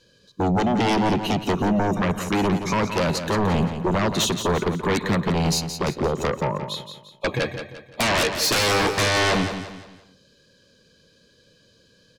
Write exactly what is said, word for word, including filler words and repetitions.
We wouldn't be able to keep the Who Moved My Freedom podcast going without the support of great companies like Welfare Farms. Okay. All right. So, um,